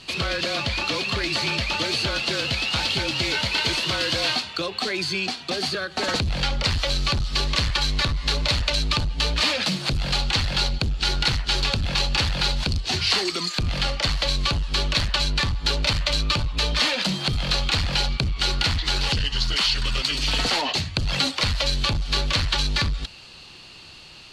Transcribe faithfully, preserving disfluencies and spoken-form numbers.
Murder, go crazy, berserker. I killed it. It's murder, go crazy, berserker. Show them. Change the station with a new